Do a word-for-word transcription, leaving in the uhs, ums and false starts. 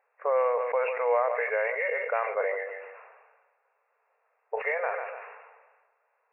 तो फर्स्ट वहाँ पे जाएंगे, एक काम करेंगे, ओके ना।